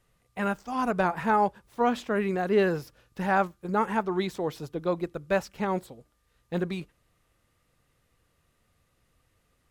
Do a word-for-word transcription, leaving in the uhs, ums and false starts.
And I thought about how frustrating that is to have not have the resources to go get the best counsel and to be